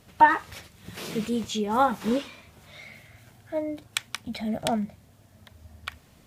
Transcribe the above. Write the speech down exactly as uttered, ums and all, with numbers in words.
back the D J I and you turn it on.